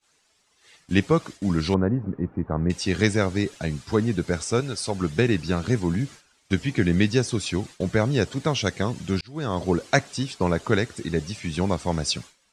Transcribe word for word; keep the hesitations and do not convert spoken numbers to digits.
L'époque où le journalisme était un métier réservé à une poignée de personnes semble bel et bien révolue depuis que les médias sociaux ont permis à tout un chacun de jouer un rôle actif dans la collecte et la diffusion d'informations.